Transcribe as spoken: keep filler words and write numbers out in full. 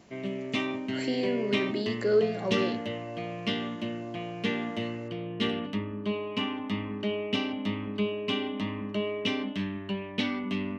He will be going away.